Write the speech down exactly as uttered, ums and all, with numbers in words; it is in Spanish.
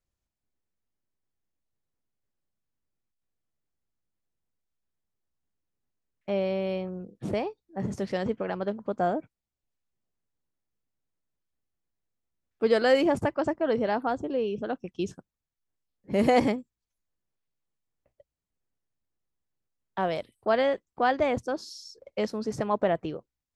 En C, las instrucciones y programas del computador. Pues yo le dije a esta cosa que lo hiciera fácil y hizo lo que quiso. A ver, ¿cuál es- cuál de estos es un sistema operativo?